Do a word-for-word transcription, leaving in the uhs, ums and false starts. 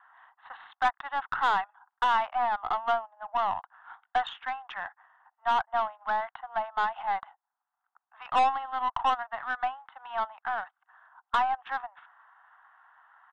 Suspected of crime, I am alone in the world, a stranger, not knowing where to lay my head. The only little corner that remained to me on the earth, I am driven from.